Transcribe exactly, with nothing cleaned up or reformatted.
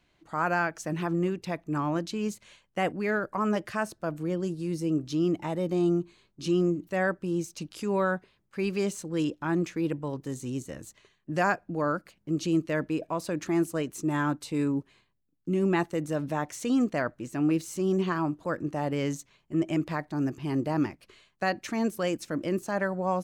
products and have new technologies that we're on the cusp of really using gene editing, gene therapies to cure previously untreatable diseases. That work in gene therapy also translates now to new methods of vaccine therapies, and we've seen how important that is in the impact on the pandemic. That translates from inside our walls